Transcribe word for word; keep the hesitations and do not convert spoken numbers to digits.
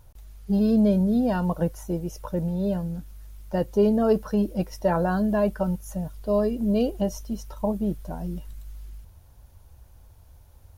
Li neniam ricevis premion, datenoj pri eksterlandaj koncertoj ne estis trovitaj.